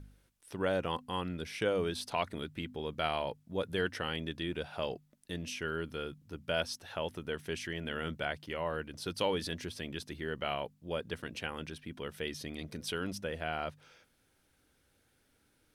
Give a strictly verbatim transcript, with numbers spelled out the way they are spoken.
thread on, on the show is talking with people about what they're trying to do to help ensure the the best health of their fishery in their own backyard. And so it's always interesting just to hear about what different challenges people are facing and concerns they have.